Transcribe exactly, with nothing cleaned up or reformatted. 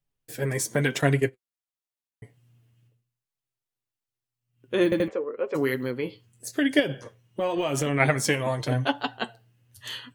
and they spend it trying to get. It's a, that's a weird movie. It's pretty good. Well, it was. I don't know. I haven't seen it in a long time.